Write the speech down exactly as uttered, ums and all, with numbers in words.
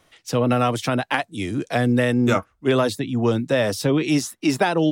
So, and then I was trying to at you and then yeah. realised that you weren't there. So is is that all